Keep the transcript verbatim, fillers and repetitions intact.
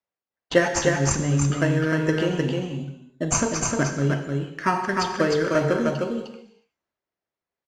Jackson was named Player of the Game, the game and subsequently Conference Player of the League.